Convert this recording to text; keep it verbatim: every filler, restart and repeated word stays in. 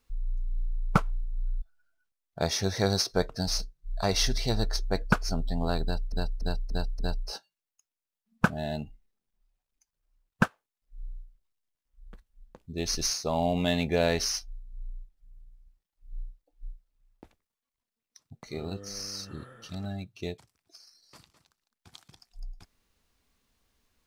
I should have expected I should have expected something like that, that, that, that, that. Man. This is so many guys. Okay, let's see. Can I get